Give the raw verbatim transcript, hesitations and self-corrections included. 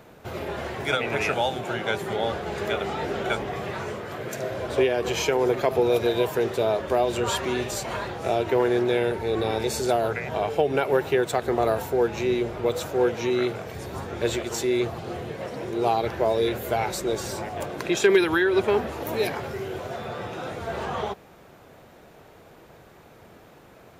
Get a picture of all of them for you guys if you want together. Okay. So yeah, just showing a couple of the different uh, browser speeds uh, going in there. And uh, this is our uh, home network here, talking about our four G. What's four G? As you can see, a lot of quality, fastness. Can you show me the rear of the phone? Yeah.